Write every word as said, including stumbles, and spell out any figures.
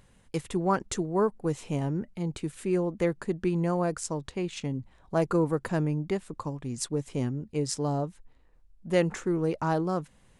if to want to work with him and to feel there could be no exaltation like overcoming difficulties with him is love, then truly I love